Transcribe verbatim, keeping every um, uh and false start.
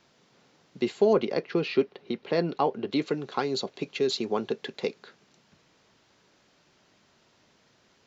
before the actual shoot he planned out the different kinds of pictures he wanted to take